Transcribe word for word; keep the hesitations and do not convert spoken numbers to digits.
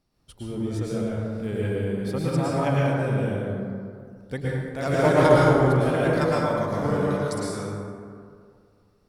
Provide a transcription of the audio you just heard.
Skud og viser der. Øh, sådan en tager her, øh, den kan... Der kan vi godt have, der kan vi godt have,